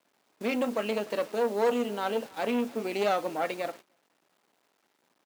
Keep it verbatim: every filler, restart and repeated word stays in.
மீண்டும் பள்ளிகள் திறப்பு ஓரிரு நாளில் அறிவிப்பு வெளியாகும் அப்படிங்கிற